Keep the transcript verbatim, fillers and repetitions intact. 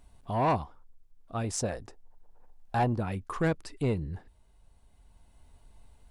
"Ah," I said, and I crept in.